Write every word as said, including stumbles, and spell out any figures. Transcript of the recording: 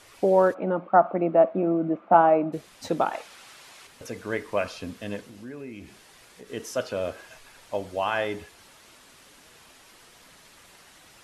for in a property that you decide to buy? That's a great question. And it really, it's such a, a wide